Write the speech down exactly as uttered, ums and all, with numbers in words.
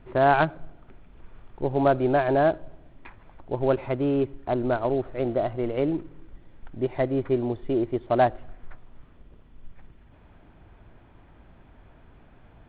ساعة، وهما بمعنى، وهو الحديث المعروف عند أهل العلم بحديث المسيء في صلاته.